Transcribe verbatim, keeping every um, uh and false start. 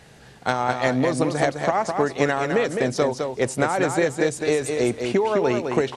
Uh, and Muslims have prospered in our midst. And so it's not as if this is a purely Christian